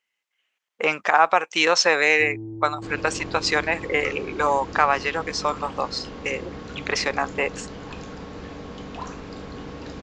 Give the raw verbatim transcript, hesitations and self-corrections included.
En cada partido se ve, cuando enfrenta situaciones, eh, los caballeros que son los dos. Eh, impresionante es.